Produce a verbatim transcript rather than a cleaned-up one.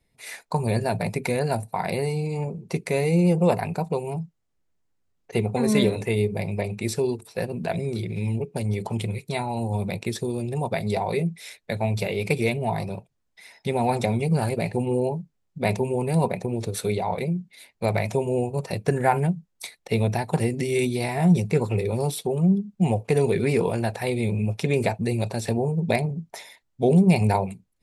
Có nghĩa là bạn thiết kế là phải thiết kế rất là đẳng cấp luôn á. Thì một công ty xây dựng Ừ. thì bạn bạn kỹ sư sẽ đảm nhiệm rất là nhiều công trình khác nhau, rồi bạn kỹ sư nếu mà bạn giỏi á, bạn còn chạy các dự án ngoài nữa. Nhưng mà quan trọng nhất là cái bạn thu mua. Bạn thu mua nếu mà bạn thu mua thực sự giỏi và bạn thu mua có thể tinh ranh á, thì người ta có thể đưa giá những cái vật liệu nó xuống một cái đơn vị, ví dụ là thay vì một cái viên gạch đi, người ta sẽ muốn bán bốn ngàn đồng,